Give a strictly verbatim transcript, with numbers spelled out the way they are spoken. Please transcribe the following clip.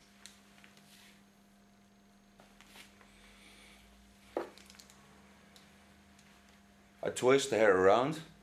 I twist the hair around